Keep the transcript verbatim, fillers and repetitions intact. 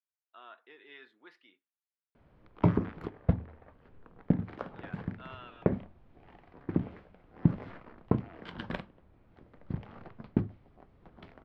Uh, it is whiskey. Yeah. Um.